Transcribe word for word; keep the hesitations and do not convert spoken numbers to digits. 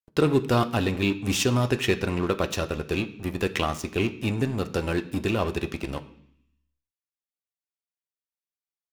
ചിത്രഗുപ്ത അല്ലെങ്കിൽ വിശ്വനാഥ ക്ഷേത്രങ്ങളുടെ പശ്ചാത്തലത്തിൽ വിവിധ ക്ലാസിക്കൽ ഇന്ത്യൻ നൃത്തങ്ങൾ ഇതിൽ അവതരിപ്പിക്കുന്നു.